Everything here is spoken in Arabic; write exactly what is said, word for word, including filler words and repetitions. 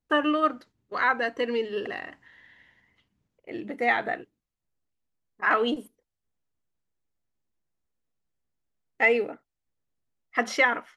ستار لورد، وقاعدة ترمي ال- البتاع ده، العويذ. ايوه، محدش يعرف.